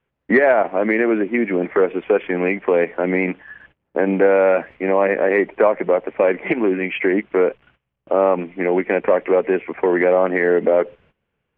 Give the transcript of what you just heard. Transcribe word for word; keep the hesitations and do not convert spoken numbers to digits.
Yeah, I mean, it was a huge win for us, especially in league play. I mean, and, uh, you know, I, I hate to talk about the five-game losing streak, but, um, you know, we kind of talked about this before we got on here about,